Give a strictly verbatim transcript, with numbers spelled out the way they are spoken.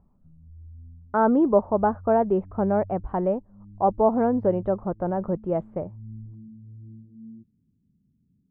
আমি বসবাস কৰা দেশখনৰ এফালে অপহৰণজনিত ঘটনা ঘটি আছে।